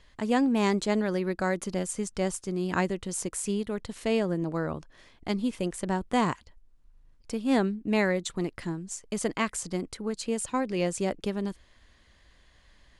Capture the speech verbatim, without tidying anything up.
A young man generally regards it as his destiny either to succeed or to fail in the world, and he thinks about that. To him, marriage, when it comes, is an accident to which he has hardly as yet given a